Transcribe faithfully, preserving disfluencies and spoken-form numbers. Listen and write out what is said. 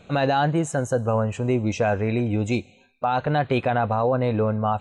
मैदानथी संसद भवन सुधी विशाळ रेली योजी पाकना टेकाना भाव अने लोन माफी